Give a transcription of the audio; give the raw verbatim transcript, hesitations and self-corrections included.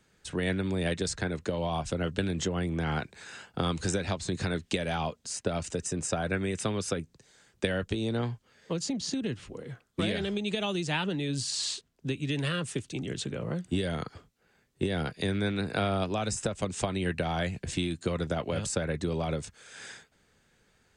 randomly, I just kind of go off, and I've been enjoying that because um, that helps me kind of get out stuff that's inside of me. It's almost like therapy, you know? Well, it seems suited for you, right? Yeah. And I mean, you got all these avenues that you didn't have fifteen years ago, right? Yeah. Yeah. And then uh, a lot of stuff on Funny or Die. If you go to that website, yeah. I do a lot of